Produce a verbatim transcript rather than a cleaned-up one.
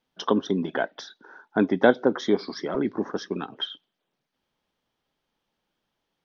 com sindicats, entitats d'acció social i professionals.